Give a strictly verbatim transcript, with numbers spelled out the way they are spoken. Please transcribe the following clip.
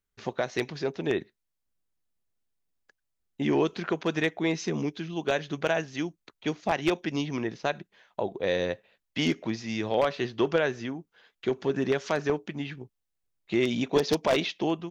focar cem por cento nele. E outro que eu poderia conhecer muitos lugares do Brasil, que eu faria alpinismo nele, sabe? Al- é, picos e rochas do Brasil que eu poderia fazer alpinismo. Porque ir conhecer o país todo